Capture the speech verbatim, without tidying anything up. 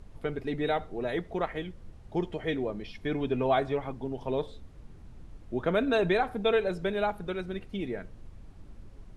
فاهم، بتلاقيه بيلعب ولاعيب كوره حلو، كورته حلوه، مش فيرود اللي هو عايز يروح على الجون وخلاص. وكمان بيلعب في الدوري الاسباني، لعب في الدوري الاسباني كتير يعني.